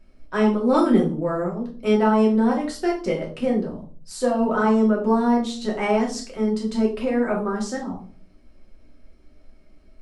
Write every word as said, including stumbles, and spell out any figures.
I am alone in the world, and I am not expected at Kendall, so I am obliged to ask and to take care of myself.